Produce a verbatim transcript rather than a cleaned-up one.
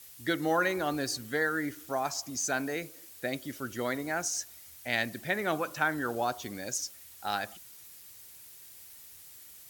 Good morning on this very frosty Sunday. Thank you for joining us. And depending on what time you're watching this, uh, if